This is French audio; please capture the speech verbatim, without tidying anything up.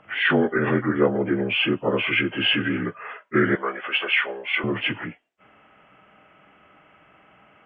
Sion est régulièrement dénoncée par la société civile et les manifestations se multiplient.